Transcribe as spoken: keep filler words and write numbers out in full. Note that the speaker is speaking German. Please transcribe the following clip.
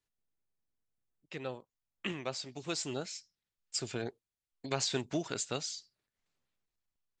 Genau. Was für ein Buch ist denn das? Zufällig. Was für ein Buch ist das?